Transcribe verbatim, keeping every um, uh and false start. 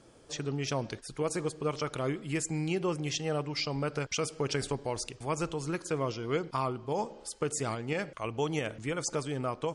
siedemdziesiątych. Sytuacja gospodarcza kraju jest nie do zniesienia na dłuższą metę przez społeczeństwo polskie. Władze to zlekceważyły albo specjalnie, albo nie. Wiele wskazuje na to,